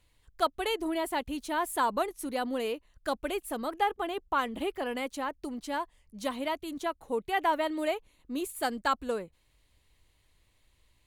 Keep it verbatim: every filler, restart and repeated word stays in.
कपडे धुण्यासाठीच्या साबणचुऱ्यामुळे कपडे चमकदारपणे पांढरे करण्याच्या तुमच्या जाहिरातींच्या खोट्या दाव्यांमुळे मी संतापलोय.